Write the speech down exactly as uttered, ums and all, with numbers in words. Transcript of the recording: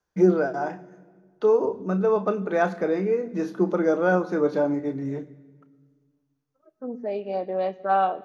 गिर रहा है, तो मतलब अपन प्रयास करेंगे जिसके ऊपर गिर रहा है उसे बचाने के लिए। तुम सही कह रहे हो, ऐसा